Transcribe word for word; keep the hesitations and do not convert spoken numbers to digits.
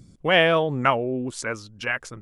Well, no, says Jackson.